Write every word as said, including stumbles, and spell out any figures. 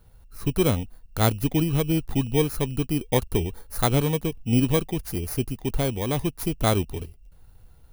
সুতরাং কার্যকরীভাবে ফুটবল শব্দটির অর্থ সাধারণত নির্ভর করছে সেটি কোথায় বলা হচ্ছে তার উপরে।